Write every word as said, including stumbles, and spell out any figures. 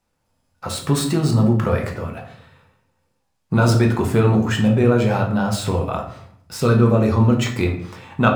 A spustil znovu projektor. Na zbytku filmu už nebyla žádná slova. Sledovali ho mlčky.